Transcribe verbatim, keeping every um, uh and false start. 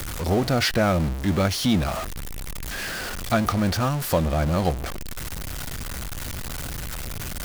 Roter Stern über China. Ein Kommentar von Rainer Rupp.